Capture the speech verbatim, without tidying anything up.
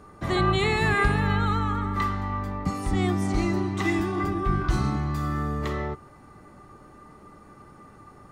Then you seems you too.